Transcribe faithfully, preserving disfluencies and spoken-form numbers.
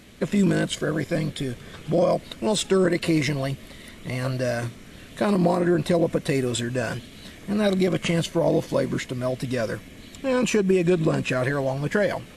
a few minutes for everything to boil, and I'll stir it occasionally and uh, kind of monitor until the potatoes are done. And that'll give a chance for all the flavors to meld together. And should be a good lunch out here along the trail.